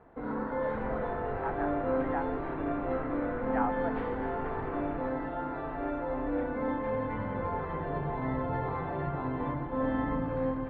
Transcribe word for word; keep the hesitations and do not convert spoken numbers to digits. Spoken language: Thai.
ยาวด้วย